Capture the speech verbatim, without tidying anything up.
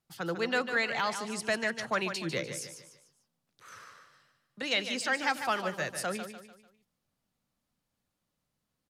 From the window grid, Allison, he's been there twenty-two days. But again, he's starting to have fun with it. So he